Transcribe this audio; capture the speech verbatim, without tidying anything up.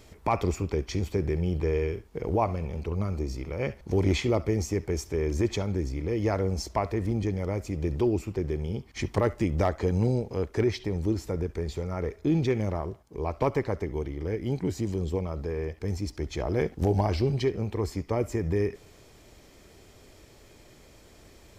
patru sute cinci sute de mii de oameni într-un an de zile vor ieși la pensie peste zece ani de zile, iar în spate vin generații de două sute de mii și, practic, dacă nu creștem vârsta de pensionare în general, la toate categoriile, inclusiv în zona de pensii speciale, vom ajunge într-o situație de